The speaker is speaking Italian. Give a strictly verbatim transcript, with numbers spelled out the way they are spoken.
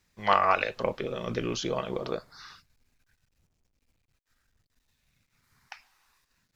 Male, proprio, una delusione, guarda.